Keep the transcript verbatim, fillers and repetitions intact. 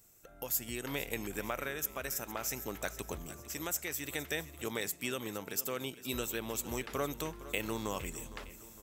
o seguirme en mis demás redes para estar más en contacto conmigo. Sin más que decir, gente, yo me despido, mi nombre es Tony y nos vemos muy pronto en un nuevo video.